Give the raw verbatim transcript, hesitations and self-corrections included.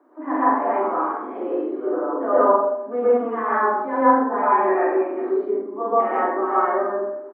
have everyone in A two. So when you have just minor, we should look at violence